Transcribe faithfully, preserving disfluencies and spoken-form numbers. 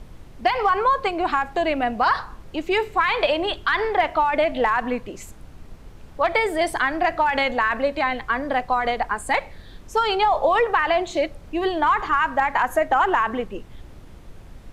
Then one more thing you have to remember, if you find any unrecorded liabilities. What is this unrecorded liability and unrecorded asset? So in your old balance sheet, you will not have that asset or liability.